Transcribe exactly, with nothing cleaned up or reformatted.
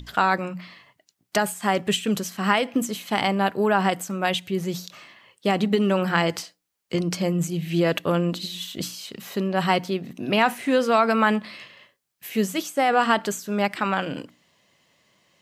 tragen, dass halt bestimmtes Verhalten sich verändert oder halt zum Beispiel sich ja die Bindung halt intensiviert. Und ich, ich finde halt, je mehr Fürsorge man für sich selber hat, desto mehr kann man